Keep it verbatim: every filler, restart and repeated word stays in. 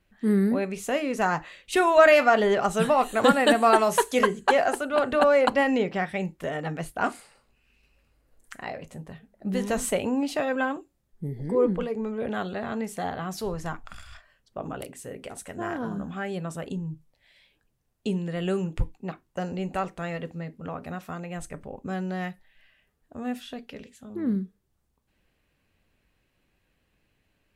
Mm. Och vissa är ju så här, tjo och reva liv. Alltså vaknar man när det bara någon skriker. Alltså då, då är den ju kanske inte den bästa. Nej, jag vet inte. Byta mm. säng kör jag ibland. Mm. Går upp och lägger med Brunalle. Han är så här, han sover så här. Så bara man lägger sig ganska nära mm. honom. Han ger någon så här in, inre lugn på natten. Det är inte alltid han gör det på mig på dagarna, för han är ganska på. Men, eh, ja, men jag försöker liksom... Mm.